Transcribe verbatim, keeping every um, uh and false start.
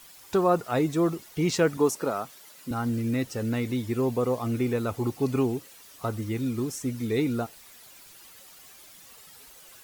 ಇಷ್ಟವಾದ I Jod tea ಶರ್ಟ್ಗೋಸ್ಕರ ನಾನು ನಿನ್ನೆ ಚೆನ್ನೈಲಿ ಇರೋ ಬರೋ ಅಂಗಡಿಲೆಲ್ಲ ಹುಡುಕಿದ್ರೂ ಅದು ಎಲ್ಲೂ ಸಿಗಲೇ ಇಲ್ಲ.